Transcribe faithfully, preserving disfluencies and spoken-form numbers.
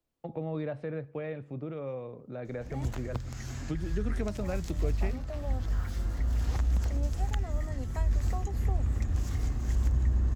¿Cómo cómo irá a ser después en el futuro la creación musical? Pues yo, yo creo que vas a andar en tu coche. 아무튼 뭐 재밌게 나오는 이빨도 썩었어.